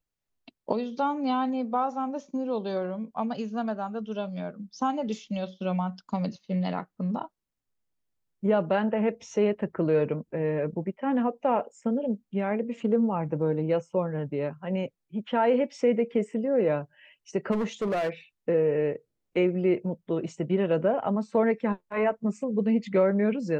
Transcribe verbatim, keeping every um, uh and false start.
O yüzden yani bazen de sinir oluyorum ama izlemeden de duramıyorum. Sen ne düşünüyorsun romantik komedi filmleri hakkında? Ya ben de hep şeye takılıyorum. Ee, bu bir tane hatta sanırım yerli bir film vardı böyle Ya Sonra diye. Hani hikaye hep şeyde kesiliyor ya. İşte kavuştular, e, evli, mutlu işte bir arada ama sonraki hayat nasıl bunu hiç görmüyoruz ya.